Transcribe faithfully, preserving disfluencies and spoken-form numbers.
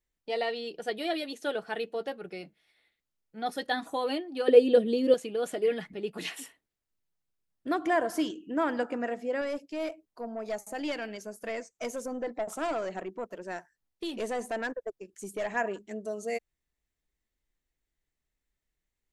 Ya la vi, o sea, yo ya había visto los Harry Potter porque no soy tan joven, yo leí los libros y luego salieron las películas. No, claro, sí. No, lo que me refiero es que como ya salieron esas tres, esas son del pasado de Harry Potter, o sea, Sí, esas están antes de que existiera Harry. Entonces,